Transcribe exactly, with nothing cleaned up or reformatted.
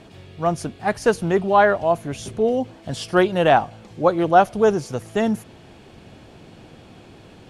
Run some excess MIG wire off your spool and straighten it out. What you're left with is the thin